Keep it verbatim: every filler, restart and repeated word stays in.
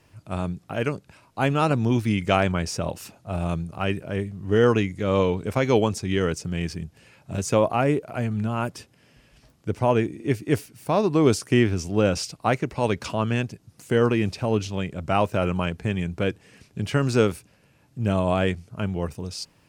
Um, I don't. I'm not a movie guy myself. Um, I, I rarely go. If I go once a year, it's amazing. Uh, so I, I am not the probably. If if Father Lewis gave his list, I could probably comment fairly intelligently about that, in my opinion. But in terms of, no, I I'm worthless.